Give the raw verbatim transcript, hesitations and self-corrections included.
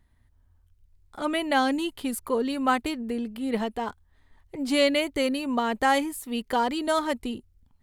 અમે નાની ખિસકોલી માટે દિલગીર હતા જેને તેની માતાએ સ્વીકારી ન હતી.